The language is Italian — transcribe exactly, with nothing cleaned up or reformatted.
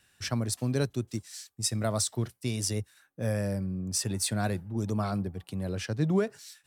riusciamo a rispondere a tutti, mi sembrava scortese ehm, selezionare due domande per chi ne ha lasciate due.